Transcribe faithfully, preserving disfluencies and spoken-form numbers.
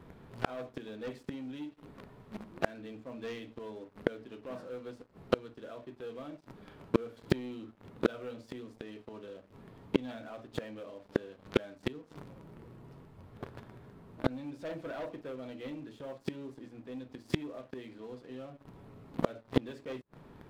out to the next team lead, and then from there it will go to the crossovers over to the Elke turbines with two labrum seals there for the inner and outer chamber of the gland seals. And then the same for the Elke turbine again. The shaft seals is intended to seal up the exhaust area, but in this case